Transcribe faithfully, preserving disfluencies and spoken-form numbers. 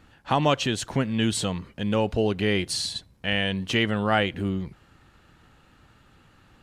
How much is Quinton Newsome and Noah Pola-Gates and Javen Wright, who